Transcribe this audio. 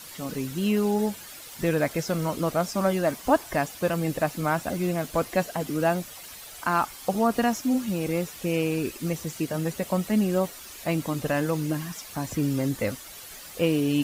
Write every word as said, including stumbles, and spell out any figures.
un review. De verdad que eso no, no tan solo ayuda al podcast, pero mientras más ayuden al podcast, ayudan a otras mujeres que necesitan de este contenido a encontrarlo más fácilmente. Eh,